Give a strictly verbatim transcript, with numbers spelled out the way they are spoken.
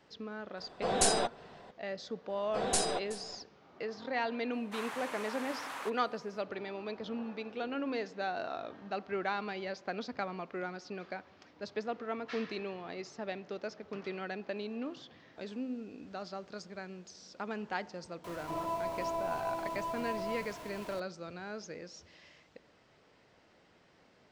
respecte, eh, suport, és, és realment un vincle que a més a més ho notes des del primer moment, que és un vincle no només de, del programa i ja està, no s'acaba amb el programa, sinó que després del programa continua i sabem totes que continuarem tenint-nos. És un dels altres grans avantatges del programa. Aquesta, aquesta energia que es crea entre les dones és,